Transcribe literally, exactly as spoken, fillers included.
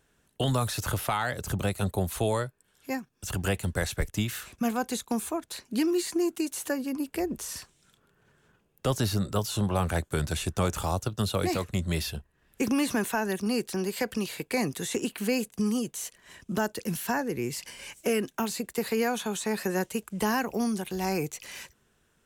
Ondanks het gevaar, het gebrek aan comfort, ja. het gebrek aan perspectief. Maar wat is comfort? Je mist niet iets dat je niet kent. Dat is een, dat is een belangrijk punt. Als je het nooit gehad hebt, dan zou je nee. het ook niet missen. Ik mis mijn vader niet, en ik heb niet gekend. Dus ik weet niet wat een vader is. En als ik tegen jou zou zeggen dat ik daaronder lijd,